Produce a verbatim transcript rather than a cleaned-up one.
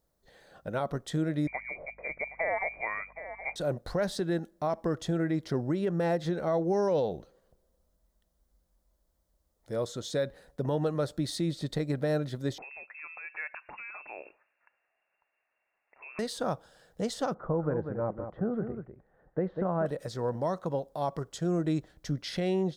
An opportunity, it's an unprecedented opportunity to reimagine our world. They also said the moment must be seized to take advantage of this. They saw, they saw COVID as an opportunity. They saw it as a remarkable opportunity to change